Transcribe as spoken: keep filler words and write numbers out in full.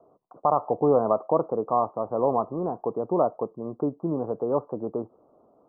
paraku kujunevad korterikaaslase loomad minekud ja tulekud ning kõik inimesed ei oskagi teist